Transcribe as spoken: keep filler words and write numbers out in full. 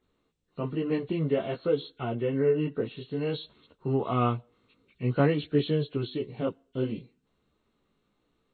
Complementing their efforts are general practitioners who are encourage patients to seek help early.